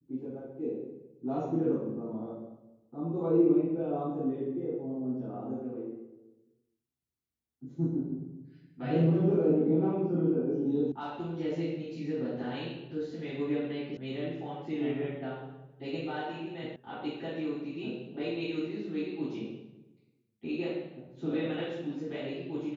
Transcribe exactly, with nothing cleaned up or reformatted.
पीछे रख के। लास्ट पीरियड होता था हमारा। हम तो भाई वहीं पे आराम से लेट के फोन वोन चला रहे थे भाई। भाई जंगल में रह चुके हैं ना हम शुरू से इसलिए। अब तुम जैसे इतनी चीजें बताई तो उससे मेरे को भी अपना एक, मेरा भी फोन से हाँ रिलेटेड था। लेकिन बात ये थी, मैं अब दिक्कत ये होती थी अच्छा भाई, मेरी होती थी सुबह की कोचिंग। ठीक है। अच्छा। सुबह मतलब स्कूल से पहले की कोचिंग